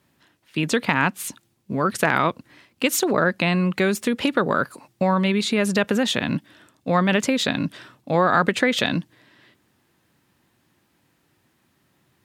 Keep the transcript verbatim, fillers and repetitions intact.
feeds her cats, works out, gets to work and goes through paperwork, or maybe she has a deposition, or meditation, or arbitration.